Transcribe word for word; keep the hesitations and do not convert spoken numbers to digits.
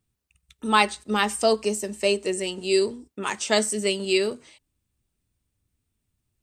My my focus and faith is in you. My trust is in you.